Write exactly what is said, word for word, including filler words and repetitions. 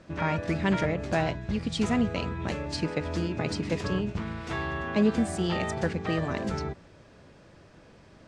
by three hundred, but you could choose anything, like two fifty by two fifty, and you can see it's perfectly aligned.